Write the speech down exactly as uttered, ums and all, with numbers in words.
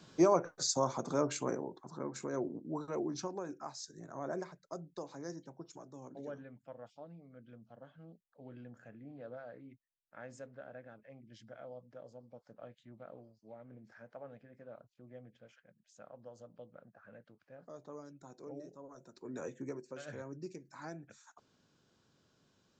يومك الصراحه هتغير شويه برضه، هتغير شويه و... و... وان شاء الله للاحسن يعني، او على الاقل هتقدر حاجات انت ما كنتش مقدرها قبل هو كده. اللي مفرحاني من اللي مفرحني واللي مخليني بقى ايه، عايز ابدا اراجع الانجليش بقى وابدا اظبط الاي كيو بقى و- واعمل امتحانات. طبعا انا كده كده اي كيو جامد فشخ يعني، بس ابدا اظبط بقى امتحانات وبتاع. اه طبعا انت هتقول لي، هو طبعا انت هتقول لي اي كيو جامد فشخ يعني، مديك امتحان